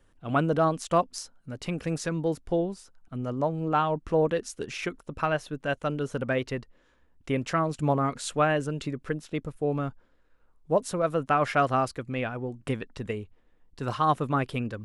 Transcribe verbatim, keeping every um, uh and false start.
And when the dance stops, and the tinkling cymbals pause, and the long loud plaudits that shook the palace with their thunders had abated, the entranced monarch swears unto the princely performer, "Whatsoever thou shalt ask of me, I will give it to thee, to the half of my kingdom,